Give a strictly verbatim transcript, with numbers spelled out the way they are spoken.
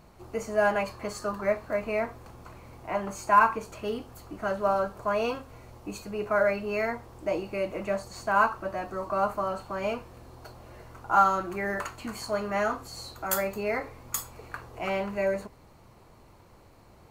This is a nice pistol grip right here. And the stock is taped because while I was playing, used to be a part right here that you could adjust the stock, but that broke off while I was playing. Um, your two sling mounts are right here. And there's